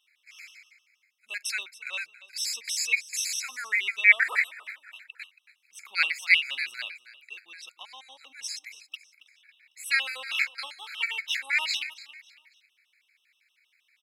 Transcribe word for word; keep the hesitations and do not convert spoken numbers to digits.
That's a, a, a succinct summary there. It's quite a statement, isn't it? It was all a mistake. So, a lot of trash